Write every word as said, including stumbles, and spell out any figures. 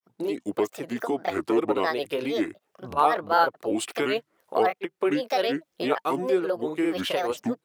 अपनी उपस्थिति को बेहतर बनाने के लिए बार बार पोस्ट करें और टिप्पणी करें या अन्य लोगों के विषय वस्तु